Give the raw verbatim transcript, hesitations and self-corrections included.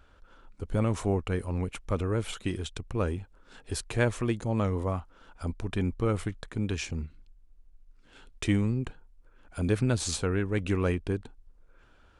The pianoforte on which Paderewski is to play is carefully gone over and put in perfect condition, tuned, and if necessary regulated,